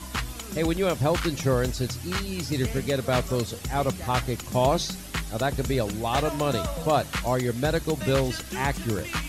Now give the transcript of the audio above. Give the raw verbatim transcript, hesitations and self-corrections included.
Hey, when you have health insurance, it's easy to forget about those out-of-pocket costs. Now, that could be a lot of money, but are your medical bills accurate?